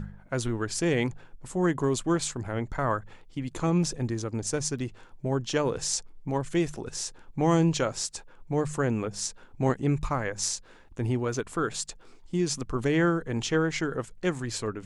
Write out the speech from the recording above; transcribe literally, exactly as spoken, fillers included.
As we were saying, before he grows worse from having power, he becomes, and is of necessity, more jealous, more faithless, more unjust, more friendless, more impious than he was at first. He is the purveyor and cherisher of every sort of